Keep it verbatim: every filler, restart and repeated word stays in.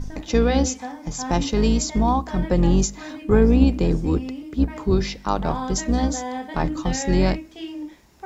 Manufacturers, especially small companies, worry they would be pushed out of business by costlier